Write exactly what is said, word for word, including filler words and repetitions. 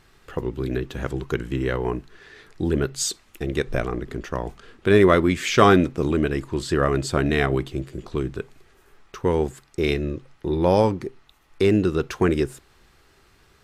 probably need to have a look at a video on limits and get that under control. But anyway, we've shown that the limit equals zero, and so now we can conclude that twelve n log n to the twentieth